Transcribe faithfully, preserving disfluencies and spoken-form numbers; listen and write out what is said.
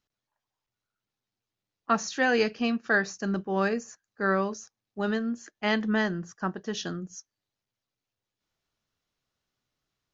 Australia came first in the boys', girls', women's and men's competitions.